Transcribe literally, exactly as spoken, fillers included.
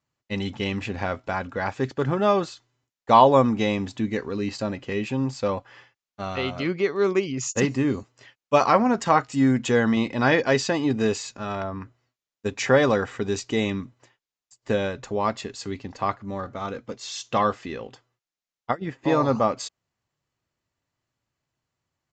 any game should have bad graphics, but who knows? Gollum games do get released on occasion, so uh, they do get released. They do. But I want to talk to you, Jeremy, and I, I sent you this um, the trailer for this game to to watch it so we can talk more about it. But Starfield, how are you feeling oh. about?